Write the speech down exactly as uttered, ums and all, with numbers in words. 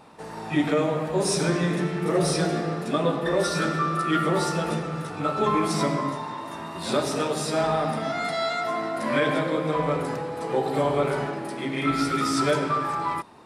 I kao posljednji prosjak, malo prosjak i prostan, na udru sam zastao sam. Nekako dobar oktobar i misli sve